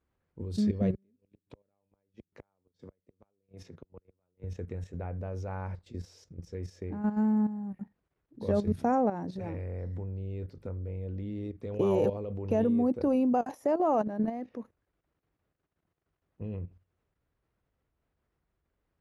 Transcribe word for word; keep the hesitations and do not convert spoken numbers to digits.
Você uhum. vai ter no litoral mais de cá, você vai ter Valência, que eu morei em Valência, tem a Cidade das Artes, não sei se você Ah, já gosta ouvi de... falar, já. É bonito também ali, tem uma Eu orla quero muito bonita. ir em Barcelona, né? Porque Hum.